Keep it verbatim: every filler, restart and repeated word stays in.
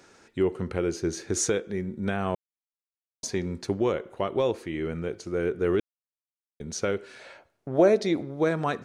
your competitors has certainly now seen to work quite well for you, and that there there is. And so, where do you, where might